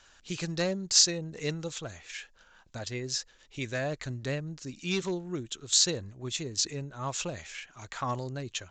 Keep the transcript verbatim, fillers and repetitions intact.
He condemned sin in the flesh, that is, he there condemned the evil root of sin which is in our flesh, our carnal nature.